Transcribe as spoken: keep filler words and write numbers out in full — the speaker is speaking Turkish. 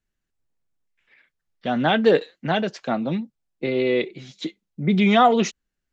Ya nerede nerede tıkandım? Eee, hik bir dünya oluş